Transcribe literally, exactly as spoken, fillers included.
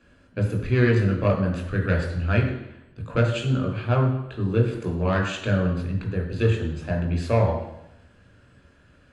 As the piers and abutments progressed in height, the question of how to lift the large stones into their positions had to be solved.